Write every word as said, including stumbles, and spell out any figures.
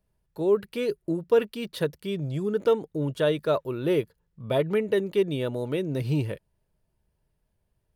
Court के ऊपर की छत की न्यूनतम ऊंचाई का उल्लेख बैडमिंटन के नियमों में नहीं है।